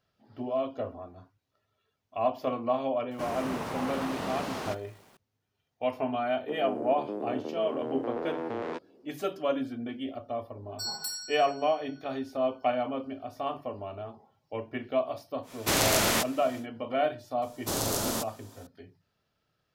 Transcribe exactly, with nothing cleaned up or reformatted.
दुआ करवाना। आप सल्लल्लाहु अलैहि वसल्लम ने हाथ उठाए और फरमाया, ए अल्लाह, आयशा और अबू बकर को इज्जत वाली ज़िंदगी अता फरमा। ए अल्लाह, इनका हिसाब क़यामत में आसान फरमाना। और फिर का अस्तग़फ़िरुल्लाह, अल्लाह इन्हें बग़ैर हिसाब के जन्नत में दाखिल कर दे।